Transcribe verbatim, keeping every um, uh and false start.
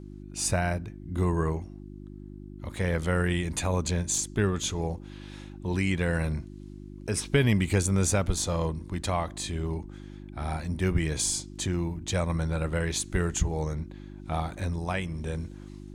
Sadhguru. Okay, a very intelligent, spiritual leader. And it's fitting because in this episode, we talk to uh, Indubious, two gentlemen that are very spiritual and uh, enlightened. And